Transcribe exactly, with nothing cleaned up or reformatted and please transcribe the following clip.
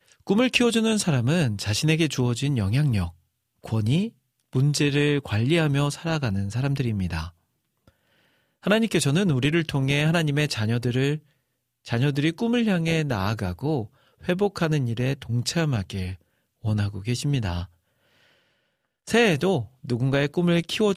꿈을 키워주는 사람은 자신에게 주어진 영향력, 권위, 문제를 관리하며 살아가는 사람들입니다. 하나님께서는 우리를 통해 하나님의 자녀들을, 자녀들이 꿈을 향해 나아가고 회복하는 일에 동참하길 원하고 계십니다. 새해에도 누군가의 꿈을 키워